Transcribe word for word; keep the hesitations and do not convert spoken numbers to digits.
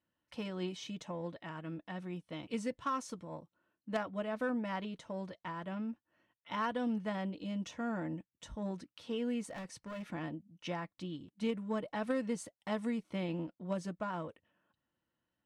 Kaylee, she told Adam everything. Is it possible that whatever Maddie told Adam, Adam then in turn told Kaylee's ex-boyfriend, Jack D? Did whatever this everything was about